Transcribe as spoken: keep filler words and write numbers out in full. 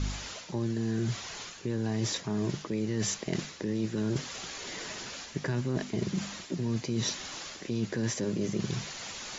honor, realize far greater than believer, recover and motives vehicle servicing.